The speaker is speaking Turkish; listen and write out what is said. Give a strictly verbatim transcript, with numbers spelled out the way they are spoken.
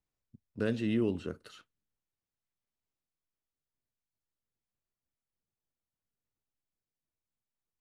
Bence iyi olacaktır.